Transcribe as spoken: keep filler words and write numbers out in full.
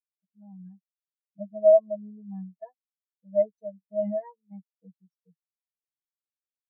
ना बस हमारा मन ही नहीं मानता। तो भाई चलते हैं नेक्स्ट प्रोसेस पे।